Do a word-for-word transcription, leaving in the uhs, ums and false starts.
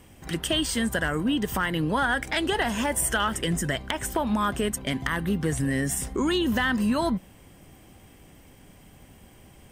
applications that are redefining work and get a head start into the export market and agribusiness. Revamp your